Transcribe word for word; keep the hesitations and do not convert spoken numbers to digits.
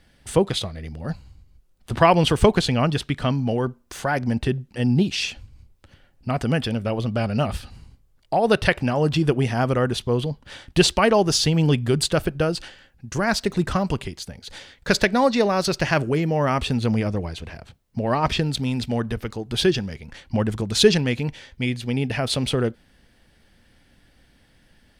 focused on anymore, the problems we're focusing on just become more fragmented and niche. Not to mention, if that wasn't bad enough, all the technology that we have at our disposal, despite all the seemingly good stuff it does, drastically complicates things. Because technology allows us to have way more options than we otherwise would have. More options means more difficult decision-making. More difficult decision-making means we need to have some sort of